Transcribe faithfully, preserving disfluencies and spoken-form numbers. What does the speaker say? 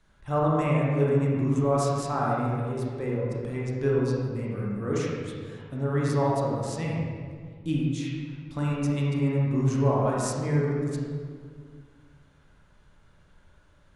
Tell a man living in bourgeois society that he has failed to pay his bills at the neighboring grocer's, and the results are the same. Each, Plains Indian and bourgeois, is smeared with this